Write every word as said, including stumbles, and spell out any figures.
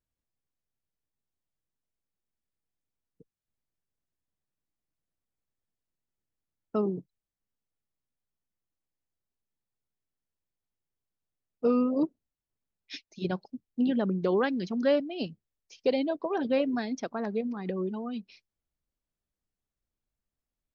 Ừ. Ừ, thì nó cũng như là mình đấu rank ở trong game ấy, thì cái đấy nó cũng là game mà chả qua là game ngoài đời thôi.